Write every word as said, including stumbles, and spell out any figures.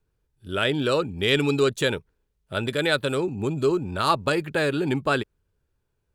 లైన్లో నేను ముందు వచ్చాను, అందుకని అతను ముందు నా బైక్ టైర్లు నింపాలి.